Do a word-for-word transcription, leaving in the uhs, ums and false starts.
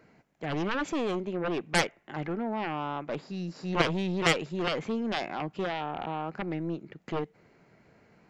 Yeah, dia never say anything about it, but I don't know ah. But he he like he he like he like saying like okay ah, uh, come and meet to clear.